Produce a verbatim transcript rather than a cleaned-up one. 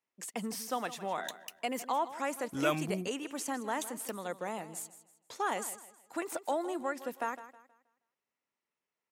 and so much more. And is all priced at fifty to eighty percent less than similar brands. Plus, Quince only works with fact